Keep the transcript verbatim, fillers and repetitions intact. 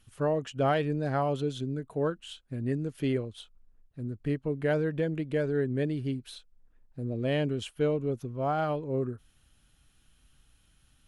Frogs died in the houses, in the courts, and in the fields. And the people gathered them together in many heaps, and the land was filled with a vile odor.